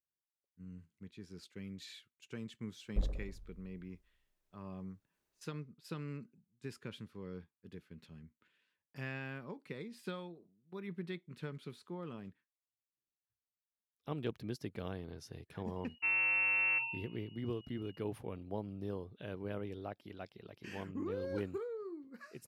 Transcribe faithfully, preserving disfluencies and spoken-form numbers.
Mm, which is a strange, strange move, strange case, but maybe um, some some discussion for a different time. Uh, okay, so what do you predict in terms of scoreline? I'm the optimistic guy, and I say, come on. we, we we will we will go for a one nil, a very lucky, lucky, lucky one nil win. It's